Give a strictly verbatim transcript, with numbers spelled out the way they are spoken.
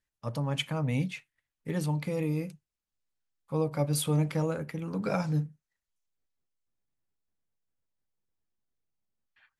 automaticamente eles vão querer colocar a pessoa naquela, naquele lugar, né?